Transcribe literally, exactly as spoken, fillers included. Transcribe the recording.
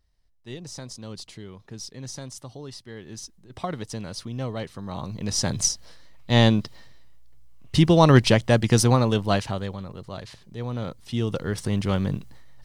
In a sense, no, it's true, because in a sense, the Holy Spirit is, part of it's in us. We know right from wrong, in a sense. And people want to reject that because they want to live life how they want to live life. They want to feel the earthly enjoyment